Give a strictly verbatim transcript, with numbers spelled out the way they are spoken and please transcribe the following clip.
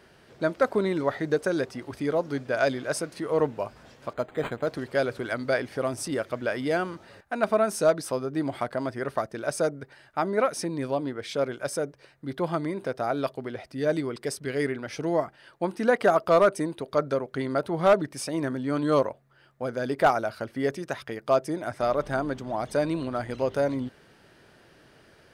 لم تكن الوحيدة التي أثيرت ضد آل الأسد في أوروبا، فقد كشفت وكالة الأنباء الفرنسية قبل أيام أن فرنسا بصدد محاكمة رفعت الأسد عم رأس النظام بشار الأسد بتهم تتعلق بالاحتيال والكسب غير المشروع وامتلاك عقارات تقدر قيمتها بتسعين مليون يورو، وذلك على خلفية تحقيقات أثارتها مجموعتان مناهضتان